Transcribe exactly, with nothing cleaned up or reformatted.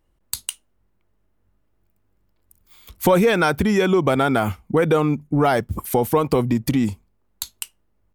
For here na three yellow banana wey don ripe for front of the tree.